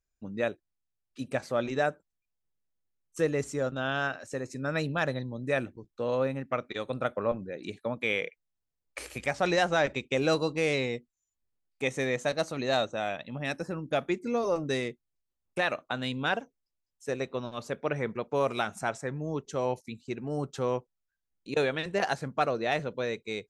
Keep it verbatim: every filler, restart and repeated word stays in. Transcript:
Mundial. Y casualidad, se lesiona, se lesiona Neymar en el Mundial, justo en el partido contra Colombia. Y es como que, qué casualidad, ¿sabes? Que qué loco que, que se dé esa casualidad. O sea, imagínate hacer un capítulo donde, claro, a Neymar se le conoce, por ejemplo, por lanzarse mucho, fingir mucho, y obviamente hacen parodia a eso, pues de que